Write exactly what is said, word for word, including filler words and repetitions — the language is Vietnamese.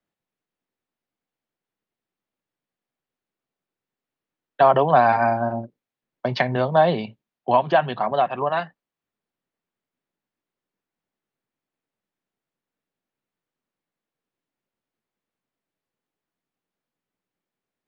Đó đúng là bánh tráng nướng đấy. Ủa ông chưa ăn mì Quảng bao giờ thật luôn á?